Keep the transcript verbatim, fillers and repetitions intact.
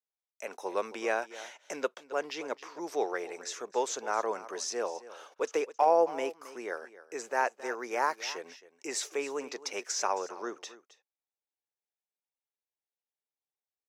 and Colombia, and the plunging approval ratings for Bolsonaro in Brazil, what they all make clear is that their reaction is failing to take solid root.